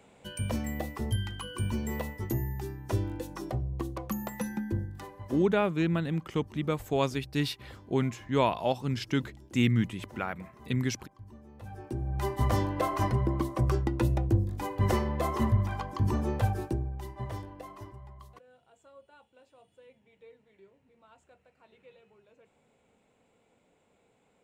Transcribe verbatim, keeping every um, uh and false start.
Oder will man im Club lieber vorsichtig und ja, auch ein Stück demütig bleiben im Gespräch?